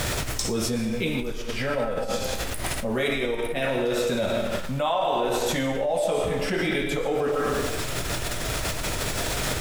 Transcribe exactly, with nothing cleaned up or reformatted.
was an English journalist, a radio analyst, and a novelist who also contributed to over